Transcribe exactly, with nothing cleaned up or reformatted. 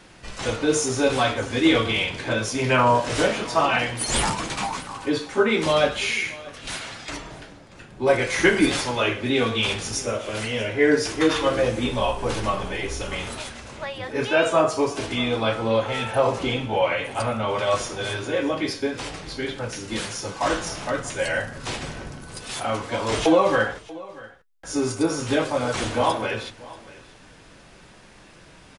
that this is in like a video game, because, you know, Adventure Time is pretty much like a tribute to like video games and stuff. I mean, you know, here's here's my man Beemo, I'll put him on the base. I mean, if that's not supposed to be like a little handheld Game Boy, I don't know what else it is. Hey, Lumpy Spin Space Prince is getting some hearts hearts there. I've got a little pull over. This is this is definitely like a gauntlet.